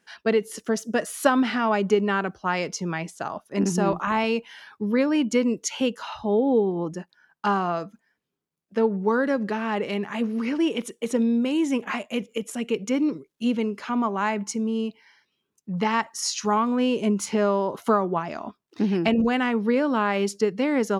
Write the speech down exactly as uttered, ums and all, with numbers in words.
but it's for, but somehow I did not apply it to myself. And mm-hmm. so I really didn't take hold of the word of God. And I really, it's, it's amazing. I, it, it's like, it didn't even come alive to me that strongly until for a while. Mm-hmm. And when I realized that there is a